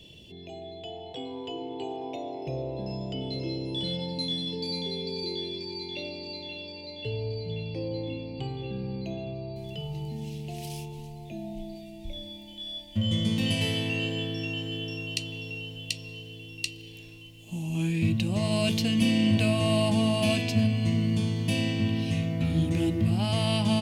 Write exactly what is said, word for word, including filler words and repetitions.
Dorten, dorten, niemand war